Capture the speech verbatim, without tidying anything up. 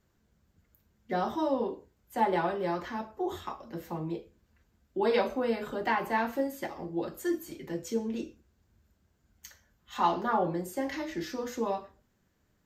然后再聊一聊它不好的方面。我也会和大家分享我自己的经历。好，那我们先开始说说